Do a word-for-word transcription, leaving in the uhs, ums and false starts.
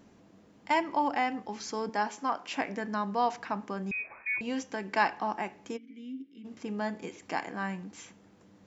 M O M also does not track the number of companies who use the guide or actively implement its guidelines